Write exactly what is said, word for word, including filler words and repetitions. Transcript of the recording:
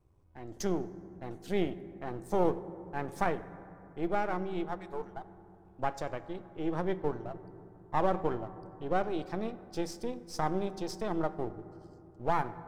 and two and three and four and five. এবার আমি এইভাবে ধরলাম, বাচ্চাটাকে এইভাবে করলাম, আবার করলাম। এবার এখানে চেস্টে, সামনে চেস্টে আমরা করব ওয়ান